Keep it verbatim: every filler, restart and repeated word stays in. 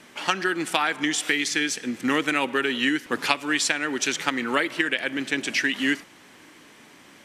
one hundred five new spaces in Northern Alberta Youth Recovery Centre, which is coming right here to Edmonton to treat youth.